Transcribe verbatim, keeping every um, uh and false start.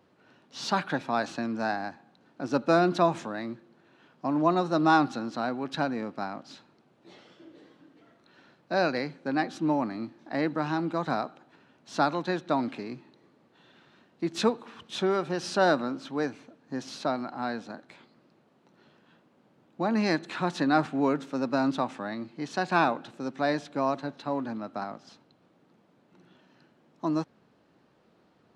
Sacrifice him there as a burnt offering on one of the mountains I will tell you about." Early the next morning, Abraham got up, saddled his donkey. He took two of his servants with his son Isaac. When he had cut enough wood for the burnt offering, he set out for the place God had told him about. On the